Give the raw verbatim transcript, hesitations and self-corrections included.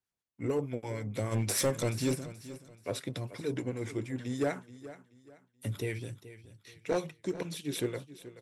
L'homme, euh, dans cinq ans, dix ans, parce que dans tous les domaines aujourd'hui, l'I A intervient. Toi, que penses-tu de cela?